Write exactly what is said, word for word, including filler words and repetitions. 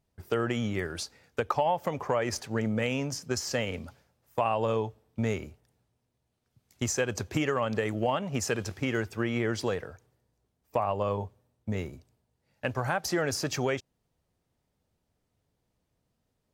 thirty years. The call from Christ remains the same. Follow me. He said it to Peter on day one. He said it to Peter three years later. Follow me. And perhaps you're in a situation